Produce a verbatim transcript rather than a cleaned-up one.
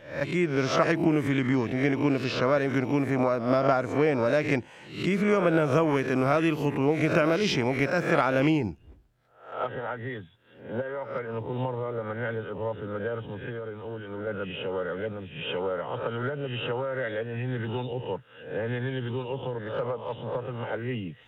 اكيد مش راح يكونوا في البيوت، يمكن يكونوا في الشوارع، يمكن يكونوا في ما بعرف وين، ولكن كيف اليوم بدنا نفوت انه هذه الخطوه ممكن تعمل شيء، ممكن تاثر على مين؟ اخي العزيز، لا يعقل انه كل مره لما نعلن اضراب في المدارس نصير نقول انه اولادنا بالشوارع، اولادنا مش بالشوارع، اصلا اولادنا بالشوارع لان هن بدون اطر، لان هن بدون اطر بسبب السلطات المحليه.